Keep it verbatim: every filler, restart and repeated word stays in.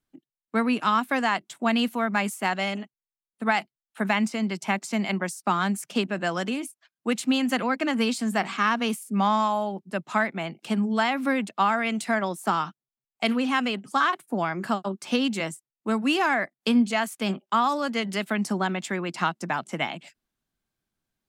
where we offer that twenty-four by seven threat prevention, detection, and response capabilities, which means that organizations that have a small department can leverage our internal S O C. And we have a platform called Taegis, where we are ingesting all of the different telemetry we talked about today.